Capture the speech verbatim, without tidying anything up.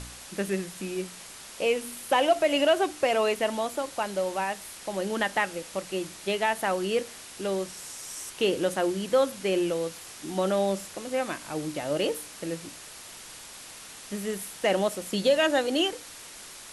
Entonces sí, es algo peligroso, pero es hermoso cuando vas como en una tarde, porque llegas a oír los, ¿qué? Los aullidos de los monos, ¿cómo se llama? Aulladores. Se les- Entonces es hermoso. Si llegas a venir,